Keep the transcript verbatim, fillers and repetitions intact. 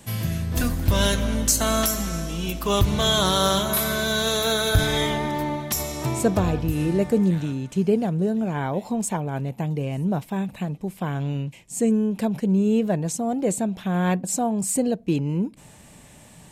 ทุกวันสร้างมีความหมายสบายดีและก็ยินดีที่ได้นำเรื่องราวของสาวลาวในต่างแดนมาฝากท่านผู้ฟังซึ่งค่ำคืนนี้วรรณซ้อนได้สัมภาษณ์สองศิลปิน